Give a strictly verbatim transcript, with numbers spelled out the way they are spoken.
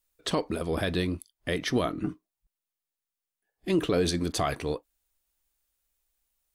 Top level heading H one. Enclosing the title